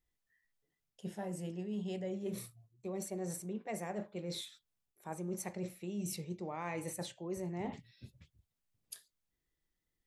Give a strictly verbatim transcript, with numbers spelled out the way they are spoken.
que faz ele o enredo aí. Ele tem umas cenas assim bem pesadas, porque eles fazem muito sacrifício, rituais, essas coisas, né?